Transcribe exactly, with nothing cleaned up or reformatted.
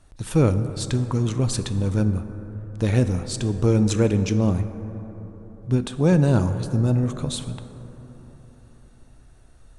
The fern still grows russet in November, the heather still burns red in July. But where now is the manor of Cosford?